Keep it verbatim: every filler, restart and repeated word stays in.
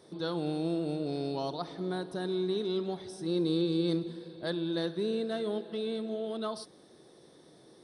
هدى ورحمة للمحسنين الذين يقيمون